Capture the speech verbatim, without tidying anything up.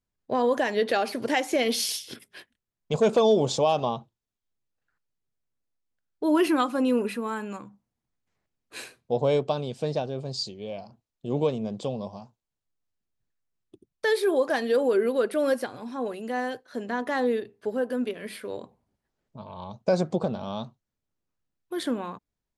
哇，我感觉主要是不太现实。你会分我五十万吗？我为什么要分你五十万呢？我会帮你分享这份喜悦啊，如果你能中的话。但是我感觉我如果中了奖的话，我应该很大概率不会跟别人说。啊，但是不可能啊。为什么？